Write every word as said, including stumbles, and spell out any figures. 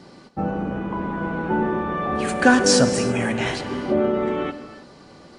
You've got something, Marinette.